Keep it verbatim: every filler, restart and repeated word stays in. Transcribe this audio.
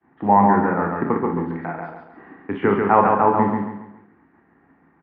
longer than our typical newscast. It shows how the housing